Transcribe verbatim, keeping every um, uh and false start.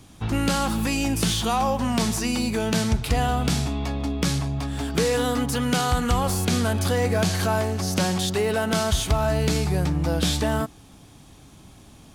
Nach Wien zu schrauben und Siegeln im Kern, während im Nahen Osten ein Träger kreist, ein stählerner, schweigender Stern.